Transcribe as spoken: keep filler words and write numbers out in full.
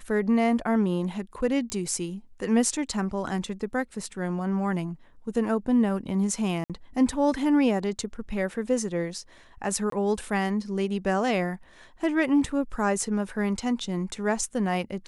Ferdinand Armine had quitted Ducie that Mister Temple entered the breakfast-room one morning with an open note in his hand, and told Henrietta to prepare for visitors, as her old friend, Lady Bellair, had written to apprise him of her intention to rest the night at